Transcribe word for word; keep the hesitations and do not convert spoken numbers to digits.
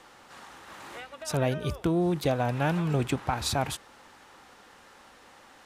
Selain itu, jalanan menuju pasar